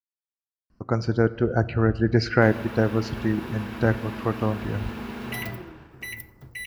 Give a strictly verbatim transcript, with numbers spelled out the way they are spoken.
are considered to accurately describe the diversity in Daguerreotypia.